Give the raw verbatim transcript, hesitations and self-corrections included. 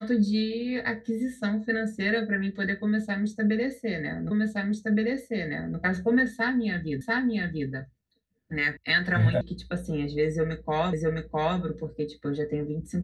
de aquisição financeira para mim poder começar a me estabelecer, né, começar a me estabelecer, né, no caso, começar a minha vida, começar a minha vida, né. Entra muito Verdade. que, tipo assim, às vezes eu me cobro, às vezes eu me cobro porque, tipo, eu já tenho vinte e cinco